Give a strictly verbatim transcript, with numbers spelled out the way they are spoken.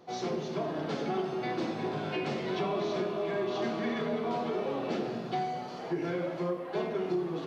You have a